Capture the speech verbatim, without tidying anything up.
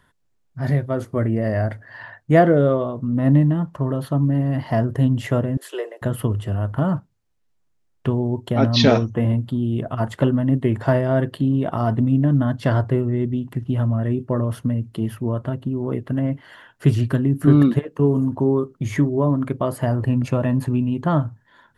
अरे बस बढ़िया यार। यार अ, मैंने ना थोड़ा सा मैं हेल्थ इंश्योरेंस लेने का सोच रहा था। तो क्या नाम अच्छा। बोलते हैं कि आजकल मैंने देखा यार कि आदमी ना ना चाहते हुए भी, क्योंकि हमारे ही पड़ोस में एक केस हुआ था कि वो इतने फिजिकली फिट हम्म। थे तो उनको इशू हुआ, उनके पास हेल्थ इंश्योरेंस भी नहीं था।